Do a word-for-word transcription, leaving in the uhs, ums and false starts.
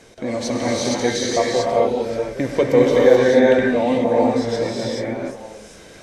You know, sometimes it just takes a couple to, you know, put those together and keep going.